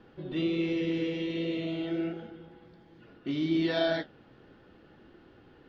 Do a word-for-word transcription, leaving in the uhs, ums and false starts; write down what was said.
الدين إياك